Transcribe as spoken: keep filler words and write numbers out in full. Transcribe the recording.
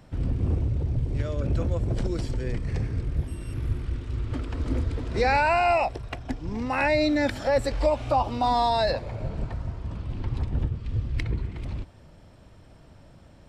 Ja, und dumm auf dem Fußweg. Ja! Meine Fresse, guck doch mal!